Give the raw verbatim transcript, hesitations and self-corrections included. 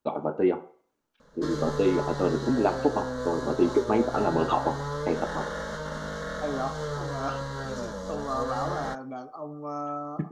gọi vợ Ti không? Thì vợ Ti gọi tôi được bốn mươi lăm phút không? Rồi vợ Ti chụp máy bảo là mượn học không? Hay thật không? Hay đó, không, không bảo là đàn ông